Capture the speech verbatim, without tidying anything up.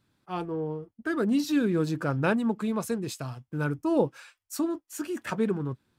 あの、例えばにじゅうよじかん何も食いませんでしたってなると、その次食べるもの